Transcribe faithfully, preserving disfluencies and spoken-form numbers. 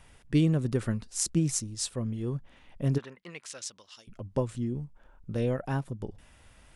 being of a different species from you and at an inaccessible height above you, they are affable.